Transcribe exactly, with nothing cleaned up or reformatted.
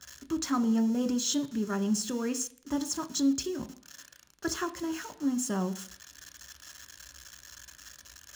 People tell me young ladies shouldn't be writing stories, that it's not genteel. But how can I help myself?